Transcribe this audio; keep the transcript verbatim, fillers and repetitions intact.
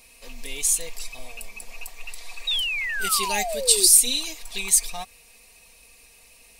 A basic home. If you like what you see, please comment.